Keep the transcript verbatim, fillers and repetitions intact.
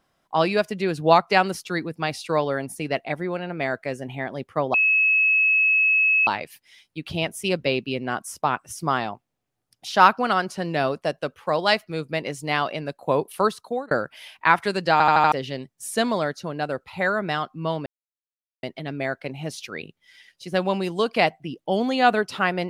All you have to do is walk down the street with my stroller and see that everyone in America is inherently pro-life. You can't see a baby and not spot, smile. Schock went on to note that the pro-life movement is now in the, quote, first quarter after the Dobbs decision, similar to another paramount moment in American history. She said, when we look at the only other time in